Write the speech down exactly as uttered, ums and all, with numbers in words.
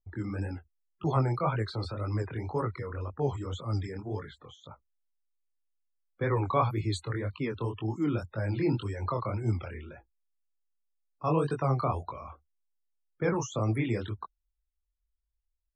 tuhatkahdeksansadan metrin korkeudella Pohjois-Andien vuoristossa. Perun kahvihistoria kietoutuu yllättäen lintujen kakan ympärille. Aloitetaan kaukaa. Perussa on viljelty